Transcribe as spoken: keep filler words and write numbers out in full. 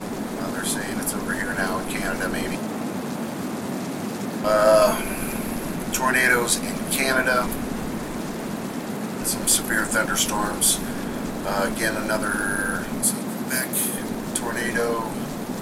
Uh, they're saying it's over here now in Canada, maybe. Uh, tornadoes in Canada. Some severe thunderstorms. Uh, again, another let's see, Quebec tornado.